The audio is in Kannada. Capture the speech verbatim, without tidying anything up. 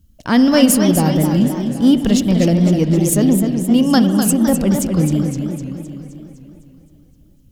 ಅನ್ವಯಿಸುವುದಾದಲ್ಲಿ ಈ ಪ್ರಶ್ನೆಗಳನ್ನು ಎದುರಿಸಲು ನಿಮ್ಮನ್ನು ಸಿದ್ಧಪಡಿಸಿಕೊಳ್ಳಿ.